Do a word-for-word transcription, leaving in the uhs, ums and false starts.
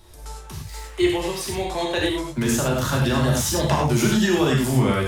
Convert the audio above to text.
Et bonjour Simon, comment allez-vous ? Mais ça va très bien, merci. On parle de jeux vidéo avec vous. Euh,